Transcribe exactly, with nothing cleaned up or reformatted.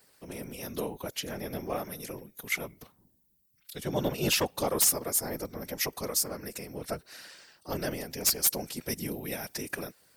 milyen, milyen dolgokat csinálni, nem valamennyire logikusabb. Úgyhogy mondom, én sokkal rosszabbra számítottam, nekem sokkal rosszabb emlékeim voltak, ami nem jelenti azt, hogy a Stone Keep egy jó játék lenne.